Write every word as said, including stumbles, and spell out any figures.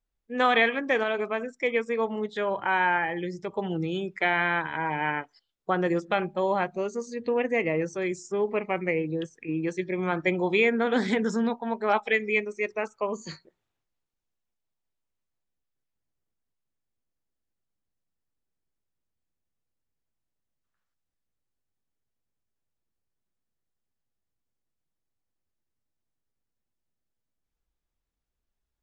No, realmente no. Lo que pasa es que yo sigo mucho a Luisito Comunica, a Juan de Dios Pantoja, todos esos youtubers de allá. Yo soy súper fan de ellos y yo siempre me mantengo viéndolos. Entonces uno como que va aprendiendo ciertas cosas.